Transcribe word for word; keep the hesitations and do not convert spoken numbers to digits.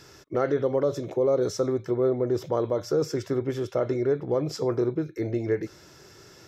Nati tomatoes in Kolar S L with Tribhuvan Mandi small boxes, sixty rupees starting rate, one seventy rupees ending rate.